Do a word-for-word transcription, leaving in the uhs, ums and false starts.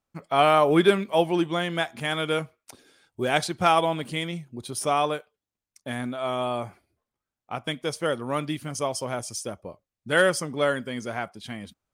Uh, we didn't overly blame Matt Canada. We actually piled on McKinney, which was solid. And uh, I think that's fair. The run defense also has to step up. There are some glaring things that have to change.